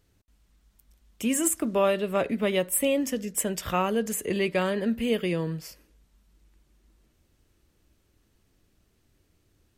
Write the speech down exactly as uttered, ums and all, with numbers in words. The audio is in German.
Dieses Gebäude war über Jahrzehnte die Zentrale des illegalen Imperiums.